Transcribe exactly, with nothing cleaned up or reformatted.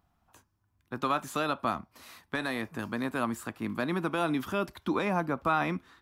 לטובת ישראל הפעם, בין היתר, בין יתר המשחקים. ואני מדבר על נבחרת קטועי הגפיים